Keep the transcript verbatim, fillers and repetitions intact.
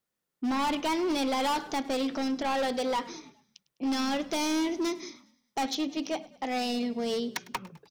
Morgan nella lotta per il controllo della Northern Pacific Railway.